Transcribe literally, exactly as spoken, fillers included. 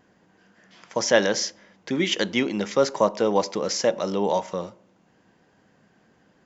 for sellers to reach a deal in the first quarter was to accept a low offer